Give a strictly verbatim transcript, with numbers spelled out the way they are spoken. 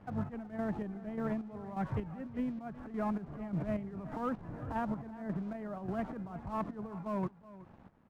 African-American mayor in Little Rock. It didn't mean much to you on this campaign. You're the first African-American mayor elected by popular vote.